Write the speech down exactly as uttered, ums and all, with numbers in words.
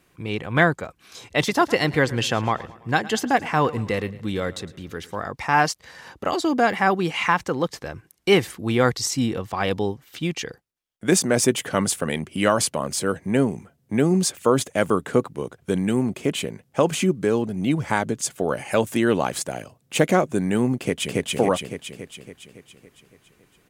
Made America. And she talked to N P R's Michelle Martin, not just about how indebted we are to beavers for our past, but also about how we have to look to them if we are to see a viable future. This message comes from N P R sponsor Noom. Noom's first ever cookbook, The Noom Kitchen, helps you build new habits for a healthier lifestyle. Check out The Noom Kitchen, kitchen, for, a kitchen, kitchen, kitchen, kitchen, kitchen, kitchen.